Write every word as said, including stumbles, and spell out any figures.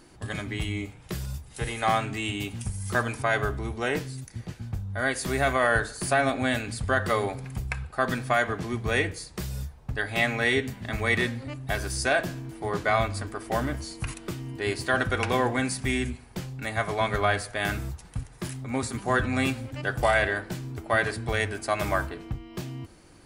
we're going to be fitting on the carbon fiber blue blades. Alright, so we have our Silent Wind Spreco carbon fiber blue blades. They're hand laid and weighted as a set for balance and performance. They start up at a lower wind speed and they have a longer lifespan. But most importantly, they're quieter, the quietest blade that's on the market.